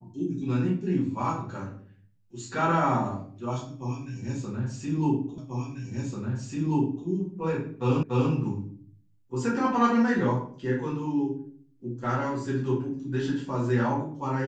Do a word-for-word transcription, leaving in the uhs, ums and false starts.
público, não é nem privado, cara. Os caras, eu acho que a palavra é essa, né? Se loucu, a palavra é essa, né? Se locupletando. Você tem uma palavra melhor, que é quando o cara, o servidor público, deixa de fazer algo para